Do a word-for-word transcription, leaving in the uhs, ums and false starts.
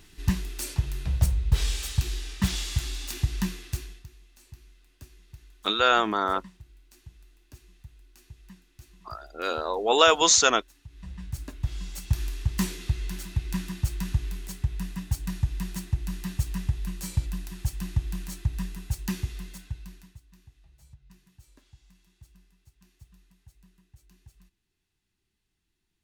لا ما آه، والله بص انا.